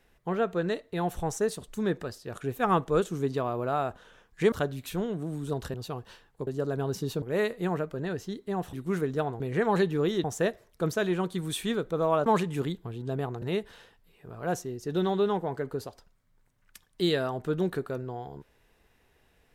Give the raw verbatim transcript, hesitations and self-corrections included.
en japonais et en français sur tous mes posts. C'est-à-dire que je vais faire un post où je vais dire, ah, voilà, j'ai une traduction, vous vous entraînez, bien sûr, on peut dire de la merde aussi sur l'anglais, et en japonais aussi, et en français. Du coup, je vais le dire en anglais. Mais j'ai mangé du riz en français, comme ça, les gens qui vous suivent peuvent avoir la manger du riz. Moi, j'ai de la merde en anglais, et bah, voilà, c'est, c'est donnant-donnant, quoi, en quelque sorte. Et euh, on peut donc, comme dans...